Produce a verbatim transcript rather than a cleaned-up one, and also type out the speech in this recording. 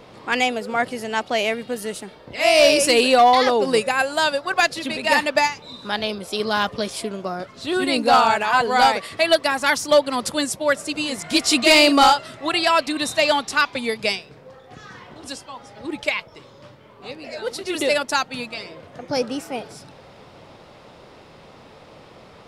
My name is Marcus, and I play every position. Hey, he say he all over. I love it. What about you, big guy in the back? My name is Eli. I play shooting guard. Shooting guard. I love it. Hey, look, guys, our slogan on Twin Sports T V is get your game up. What do y'all do to stay on top of your game? Who's the spokesman? Who the captain? Here we go. What you do to stay on top of your game? I play defense.